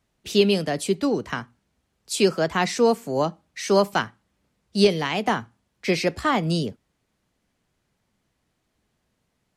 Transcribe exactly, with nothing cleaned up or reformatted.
拼命地去度他，去和他说佛说法，引来的只是叛逆。